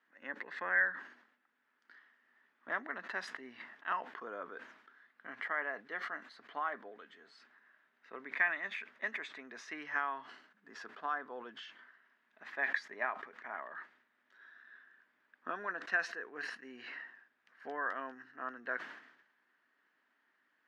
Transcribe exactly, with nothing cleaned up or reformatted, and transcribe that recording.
amplifier. Well, I'm going to test the output of it. I'm going to try it at different supply voltages. So it'll be kind of inter interesting to see how the supply voltage affects the output power. Well, I'm going to test it with the four ohm non-inductive